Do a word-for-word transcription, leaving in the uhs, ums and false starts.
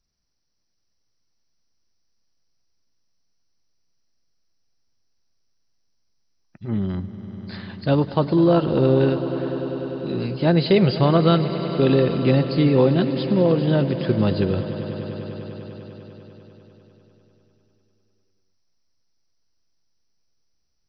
Hmm. Ya bu puzzle'lar e, e, yani şey mi sonradan böyle genetiği oynanmış mı orijinal bir tür mü acaba?